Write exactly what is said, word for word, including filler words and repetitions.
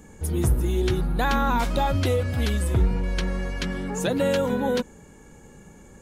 Me stealing now, I come to prison. Send